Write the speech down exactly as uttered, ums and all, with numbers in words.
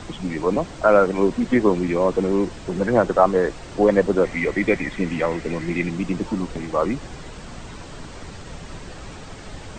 ရှိတယ်ပေါ့နော်အဲ့ဒါကျွန်တော်တို့ပြည်ပြည်ပုံပြီးတော့ကျွန်တော်တို့မနေ့ကတမဲ့ပွဲနဲ့ပတ်သက်ပြီးတော့ပြည်သက်တွေအဆင်ပြေအောင်ကျွန်တော်မီဒီမီတင်တစ်ခုလုပ်နေပါပြီ